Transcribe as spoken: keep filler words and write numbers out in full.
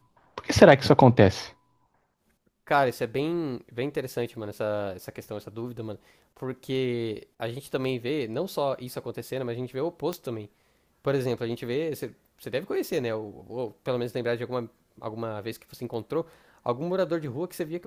Por que será que isso acontece? Cara, isso é bem, bem interessante, mano, essa, essa questão, essa dúvida, mano. Porque a gente também vê, não só isso acontecendo, mas a gente vê o oposto também. Por exemplo, a gente vê, você você deve conhecer, né? Ou, ou pelo menos lembrar de alguma, alguma vez que você encontrou algum morador de rua que você via que